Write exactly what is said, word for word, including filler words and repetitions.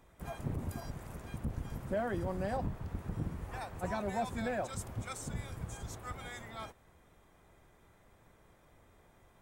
Barry, you want a nail? Yeah, I got a rusty nail. Just, just see it. It's discriminating on.